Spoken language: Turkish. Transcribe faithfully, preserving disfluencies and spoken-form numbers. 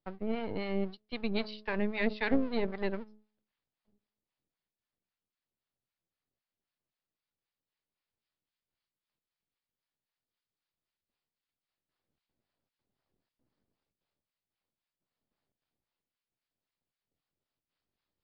Tabii e, ciddi bir geçiş dönemi yaşıyorum diyebilirim.